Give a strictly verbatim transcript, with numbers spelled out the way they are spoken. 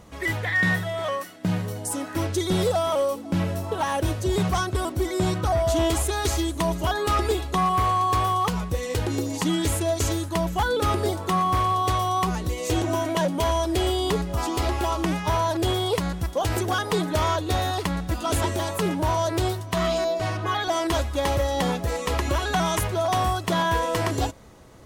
Simple G O, Clarity on the beat. She say she go follow me go, baby. She say she go follow me go. She want my money, she dey call me honey. Oh, she want me lolly because I get the money. My love no get it, my love slow down.